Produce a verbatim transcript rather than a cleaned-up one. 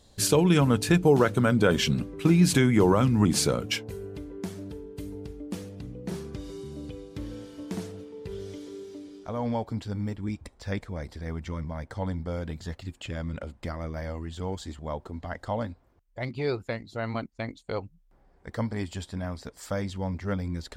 solely on a tip or recommendation. Please do your own research. Hello and welcome to the Midweek Takeaway. Today we're joined by Colin Bird, Executive Chairman of Galileo Resources. Welcome back, Colin. Thank you. Thanks very much. Thanks, Phil. The company has just announced that phase one drilling has